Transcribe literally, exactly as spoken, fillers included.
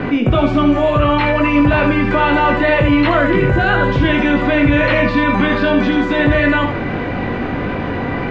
Throw some water on him, let me find out that he work. Trigger finger itching, bitch, I'm juicing and I'm